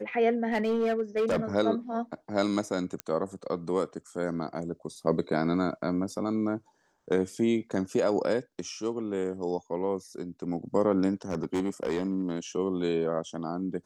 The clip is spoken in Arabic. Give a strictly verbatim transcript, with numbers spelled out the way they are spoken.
الحياة المهنية وإزاي طب هل ننظمها. هل مثلا انت بتعرفي تقضي وقت كفاية مع اهلك واصحابك؟ يعني انا مثلا آه، في كان في اوقات الشغل هو خلاص انت مجبرة ان انت هتغيبي في ايام شغل عشان عندك